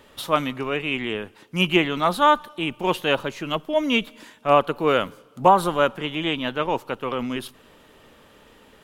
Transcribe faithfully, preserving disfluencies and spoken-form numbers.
с вами говорили неделю назад, и просто я хочу напомнить такое базовое определение даров, которое мы используем.